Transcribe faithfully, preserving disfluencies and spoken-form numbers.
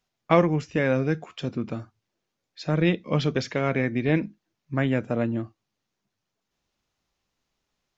Haur guztiak daude kutsatuta, sarri oso kezkagarriak diren mailataraino.